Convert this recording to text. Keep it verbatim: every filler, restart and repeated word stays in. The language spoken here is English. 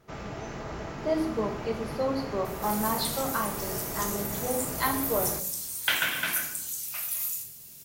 This book is a source book on magical items and their twists and quirks.